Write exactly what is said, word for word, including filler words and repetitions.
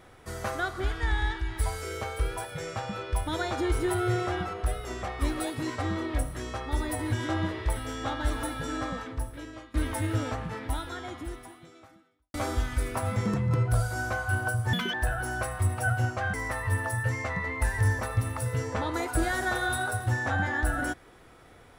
Novina, Mama Juju, Mimi Juju, Mama Juju, Mama Juju, Mimi Juju, Mama Juju. Mama Tiara, Mama Andri.